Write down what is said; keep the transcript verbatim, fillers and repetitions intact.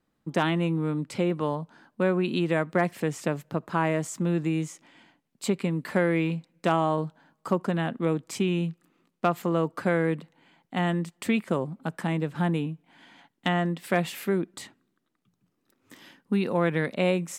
dining room table where we eat our breakfast of papaya smoothies, chicken curry, dal, coconut roti, buffalo curd, and treacle, a kind of honey, and fresh fruit. We order eggs,